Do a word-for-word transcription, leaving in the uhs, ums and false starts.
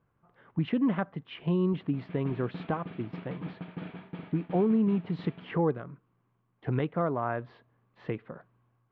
We shouldn't have to change these things or stop these things. We only need to secure them to make our lives safer.